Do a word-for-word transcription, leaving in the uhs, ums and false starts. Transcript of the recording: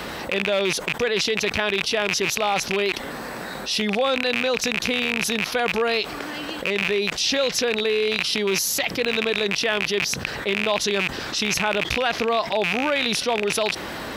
in those British Inter-County Championships last week. She won in Milton Keynes in February in the Chiltern League. She was second in the Midland Championships in Nottingham. She's had a plethora of really strong results.